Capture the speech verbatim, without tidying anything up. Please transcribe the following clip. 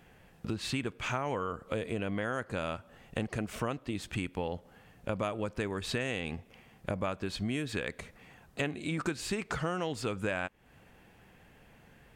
the seat of power in America and confront these people about what they were saying about this music. And you could see kernels of that